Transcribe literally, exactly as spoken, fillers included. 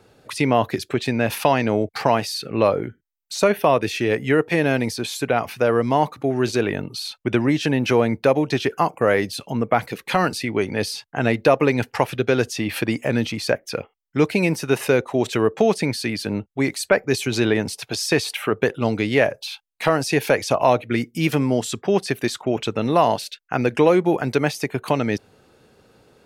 equity markets putting their final price low. So far this year, European earnings have stood out for their remarkable resilience, with the region enjoying double-digit upgrades on the back of currency weakness and a doubling of profitability for the energy sector. Looking into the third quarter reporting season, we expect this resilience to persist for a bit longer yet. Currency effects are arguably even more supportive this quarter than last, and the global and domestic economies